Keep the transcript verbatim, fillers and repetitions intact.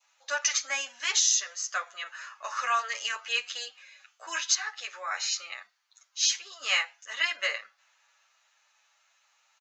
otoczyć najwyższym stopniem ochrony i opieki kurczaki właśnie, świnie, ryby.